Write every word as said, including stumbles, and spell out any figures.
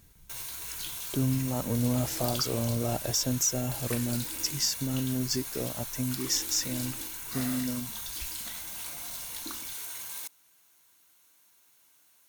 Dum la unua fazo la esenca romantisma muziko atingis sian kulminon.